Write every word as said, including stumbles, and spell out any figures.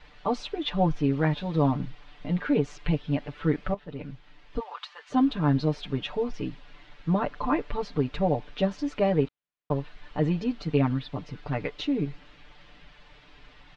Ostrich Horsey rattled on, and Chris, pecking at the fruit proffered him, thought that sometimes Ostrich Horsey might quite possibly talk just as gaily to himself as he did to the unresponsive Claggett Chew.